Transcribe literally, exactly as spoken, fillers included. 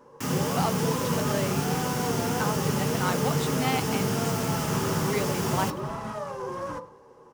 But unfortunately, after Neff and I watching that and really liking